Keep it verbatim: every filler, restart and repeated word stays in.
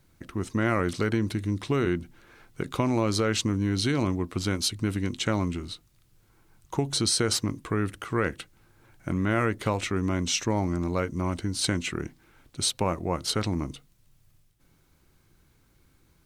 with Maoris led him to conclude that colonisation of New Zealand would present significant challenges. Cook's assessment proved correct, and Maori culture remained strong in the late nineteenth century, despite white settlement.